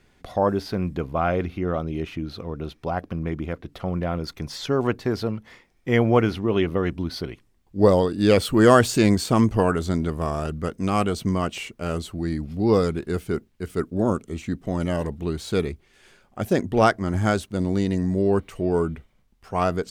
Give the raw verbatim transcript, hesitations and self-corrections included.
partisan divide here on the issues, or does Blackmun maybe have to tone down his conservatism in what is really a very blue city? Well, yes, we are seeing some partisan divide, but not as much as we would if it if it weren't, as you point out, a blue city. I think Blackmun has been leaning more toward private